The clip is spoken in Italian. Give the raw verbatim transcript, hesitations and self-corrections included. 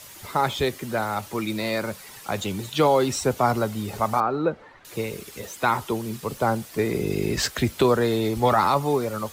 Pasek da Apollinaire a James Joyce, parla di Raval, che è stato un importante scrittore moravo, erano